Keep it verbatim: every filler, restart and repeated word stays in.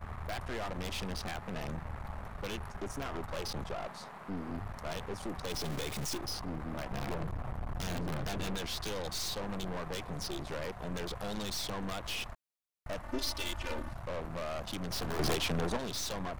factory automation is happening, but it, it's not replacing jobs, mm-hmm. right? It's replacing vacancies mm-hmm. right now. And, and then there's still so many more vacancies, right? And there's only so much, at this stage of, of uh, human civilization, there's only so much